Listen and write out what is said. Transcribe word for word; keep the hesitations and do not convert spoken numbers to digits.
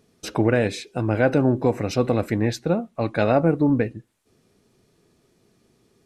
Descobreix, amagat en un cofre sota la finestra, el cadàver d'un vell.